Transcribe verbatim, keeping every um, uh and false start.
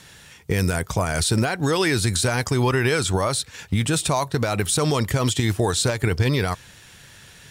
in that class. And that really is exactly what it is, Russ. You just talked about if someone comes to you for a second opinion.